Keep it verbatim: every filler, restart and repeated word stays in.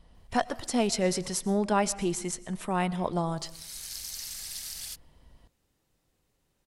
Cut the potatoes into small diced pieces and fry in hot lard.